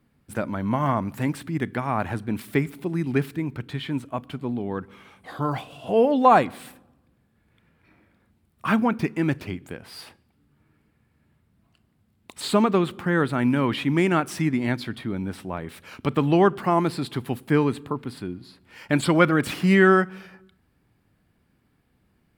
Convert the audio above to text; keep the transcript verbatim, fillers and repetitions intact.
is that my mom, thanks be to God, has been faithfully lifting petitions up to the Lord her whole life. I want to imitate this. Some of those prayers I know she may not see the answer to in this life, but the Lord promises to fulfill His purposes. And so whether it's here